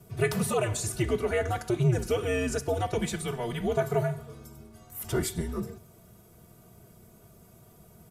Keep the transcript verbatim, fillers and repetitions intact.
prekursorem wszystkiego, trochę jak na kto inny zespołu na tobie się wzorowały. Nie było tak trochę? Wcześniej, no.